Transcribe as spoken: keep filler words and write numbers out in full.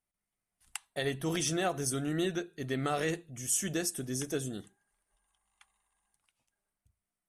Elle est originaire des zones humides et des marais du sud-est des États-Unis.